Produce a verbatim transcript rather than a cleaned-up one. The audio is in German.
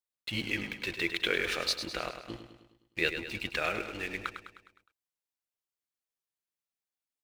Die im Detektor erfassten Daten werden digital an einen